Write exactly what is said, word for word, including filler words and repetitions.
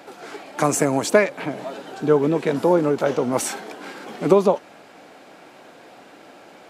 観戦をして両軍の健闘を祈りたいと思います。どうぞ。